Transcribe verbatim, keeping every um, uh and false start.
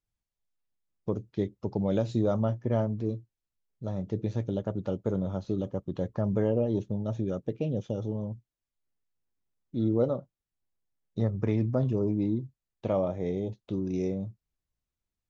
porque pues, como es la ciudad más grande, la gente piensa que es la capital, pero no es así. La capital es Canberra y es una ciudad pequeña, o sea, eso... Y bueno, y en Brisbane yo viví, trabajé, estudié,